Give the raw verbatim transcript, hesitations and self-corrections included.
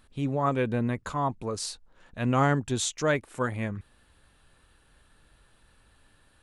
He wanted an accomplice, an arm to strike for him.